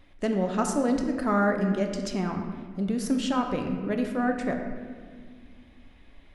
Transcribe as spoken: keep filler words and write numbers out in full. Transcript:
Then we'll hustle into the car and get to town and do some shopping, ready for our trip.